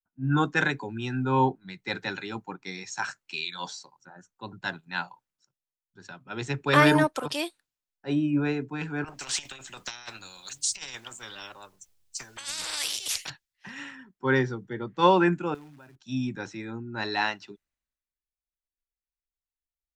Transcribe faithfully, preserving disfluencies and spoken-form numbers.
no te recomiendo meterte al río porque es asqueroso, o sea, es contaminado. O sea, a veces puedes Ay, ver un, no, ¿por qué? ahí ve- puedes ver un trocito ahí flotando. Sí, no sé, la verdad. No sé. Ay, Por eso, pero todo dentro de un barquito, así, de una lancha,